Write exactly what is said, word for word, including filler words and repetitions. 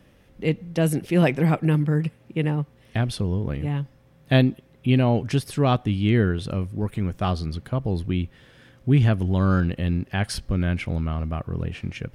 it doesn't feel like they're outnumbered, you know? Absolutely. Yeah. And, you know, just throughout the years of working with thousands of couples, we we have learned an exponential amount about relationships.